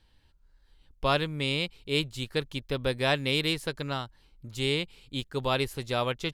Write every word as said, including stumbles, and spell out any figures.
पर में एह् जिकर कीते बगैर नेईं रेही सकनां जे इक बारी सजावट च